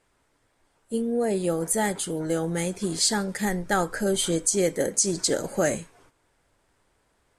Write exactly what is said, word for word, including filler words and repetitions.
因为有在主流媒体上看到科学界的记者会